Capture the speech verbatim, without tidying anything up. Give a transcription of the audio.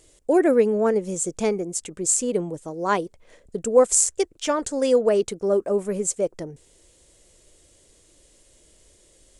Ordering one of his attendants to precede him with a light, the dwarf skipped jauntily away to gloat over his victim.